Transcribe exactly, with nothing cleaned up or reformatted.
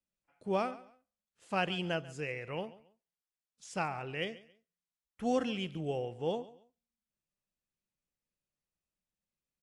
acqua, farina zero, sale, tuorli d'uovo,